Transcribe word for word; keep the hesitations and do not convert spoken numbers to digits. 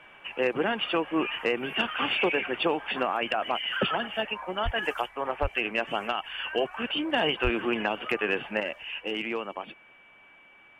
えー、ブランチ調布、えー、三鷹市とですね調布市の間、まあ、たまに最近この辺りで活動なさっている皆さんが奥深大寺というふうに名付けてですね、えー、いるような場所。